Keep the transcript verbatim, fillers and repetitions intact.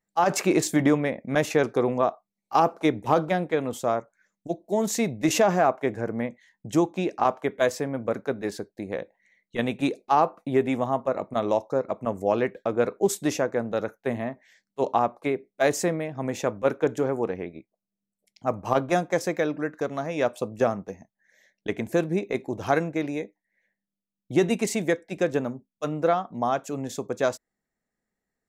आज की इस वीडियो में मैं शेयर करूंगा आपके भाग्यांक के अनुसार वो कौन सी दिशा है आपके घर में जो कि आपके पैसे में बरकत दे सकती है। यानी कि आप यदि वहां पर अपना लॉकर, अपना वॉलेट अगर उस दिशा के अंदर रखते हैं तो आपके पैसे में हमेशा बरकत जो है वो रहेगी। अब भाग्यांक कैसे कैलकुलेट करना है ये आप सब जानते हैं, लेकिन फिर भी एक उदाहरण के लिए, यदि किसी व्यक्ति का जन्म पंद्रह मार्च उन्नीस सौ पचास